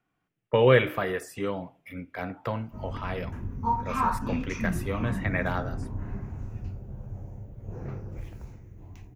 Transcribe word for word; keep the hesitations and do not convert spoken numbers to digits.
Powell falleció en Canton, Ohio, tras las complicaciones generadas.